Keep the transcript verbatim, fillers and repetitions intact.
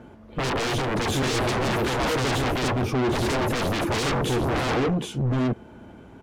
La presentació de les diferents diferents d'àlbums